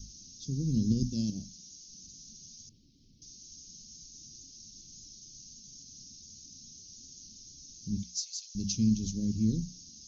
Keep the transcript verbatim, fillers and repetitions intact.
So we're going to load that up. And you can see some of the changes right here.